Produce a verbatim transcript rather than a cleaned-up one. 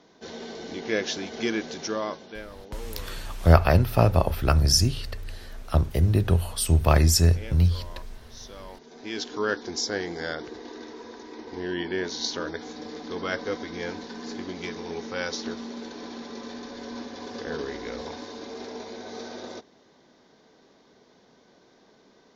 Euer Einfall war auf lange Sicht, am Ende doch so weise nicht. There we go.